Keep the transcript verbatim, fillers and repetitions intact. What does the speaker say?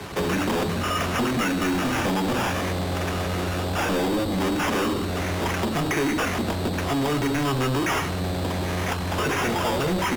Okay, I'm one of the newer members. Listen, I'll